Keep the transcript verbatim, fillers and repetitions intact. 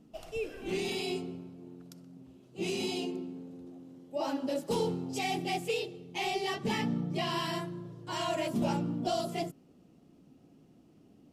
Y, y, cuando escuches decir en la playa, ahora es cuando se